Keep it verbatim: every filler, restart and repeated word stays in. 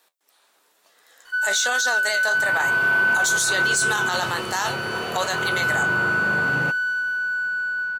Això és el dret al treball, el socialisme elemental o de primer grau.